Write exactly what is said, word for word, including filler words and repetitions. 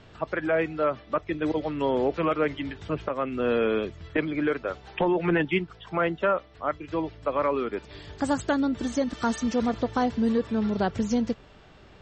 апрель айында Баткенде болгон окуялардан кийин биз сунуштаган демилгелерде толугу менен жыйынтык чыкмайынча ар бир жолуктуда карала берет. Казакстандын президенти Касым Жомарт Токаев мөөнөтүнөн мурда президенттик